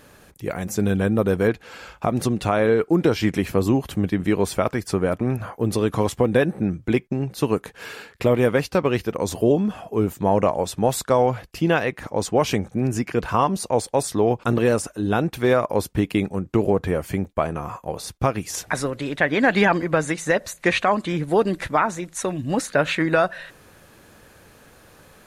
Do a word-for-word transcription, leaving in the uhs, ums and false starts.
Die einzelnen Länder der Welt haben zum Teil unterschiedlich versucht, mit dem Virus fertig zu werden. Unsere Korrespondenten blicken zurück. Claudia Wächter berichtet aus Rom, Ulf Mauder aus Moskau, Tina Eck aus Washington, Sigrid Harms aus Oslo, Andreas Landwehr aus Peking und Dorothea Finkbeiner aus Paris. Also die Italiener, die haben über sich selbst gestaunt, die wurden quasi zum Musterschüler.